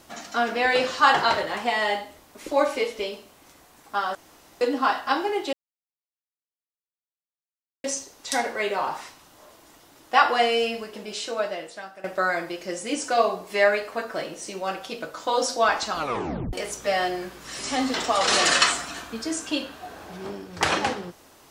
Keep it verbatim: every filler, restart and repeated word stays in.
on a very hot oven. I had four fifty, uh, good and hot. I'm going to just, just turn it right off. That way we can be sure that it's not going to burn, because these go very quickly, so you want to keep a close watch on them. It's been ten to twelve minutes. You just keep